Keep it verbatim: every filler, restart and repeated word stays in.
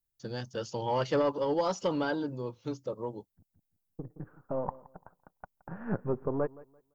سمعت اصلا هو شباب، هو اصلا مقلد من مستر روبو. اه. بس والله